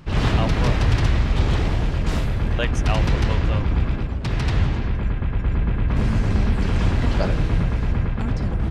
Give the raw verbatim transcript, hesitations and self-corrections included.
Alpha. Lex Alpha Photo. Got it.